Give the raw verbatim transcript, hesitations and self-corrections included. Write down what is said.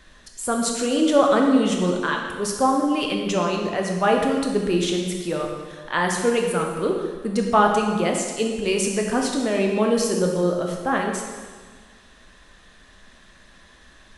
Some strange or unusual act was commonly enjoined as vital to the patient's cure, as for example, the departing guest, in place of the customary monosyllable of thanks,